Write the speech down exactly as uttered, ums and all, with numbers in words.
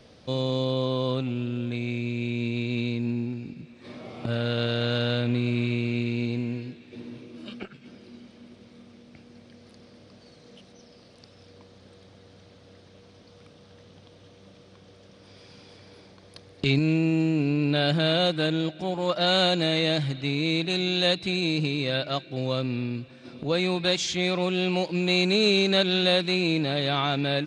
الضالين آمين. إن هذا القرآن يهدي للتي هي أقوم ويبشر المؤمنين الذين يعملون